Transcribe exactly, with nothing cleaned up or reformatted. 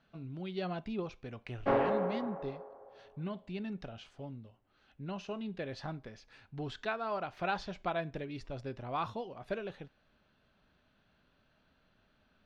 muy llamativos, pero que realmente no tienen trasfondo. No son interesantes. Buscad ahora frases para entrevistas de trabajo, hacer el ejercicio.